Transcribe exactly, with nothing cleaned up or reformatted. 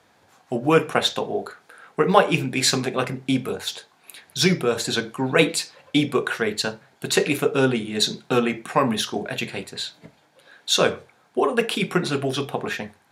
or WordPress dot org, or it might even be something like an eBurst. ZooBurst is a great ebook creator, particularly for early years and early primary school educators. So, what are the key principles of publishing?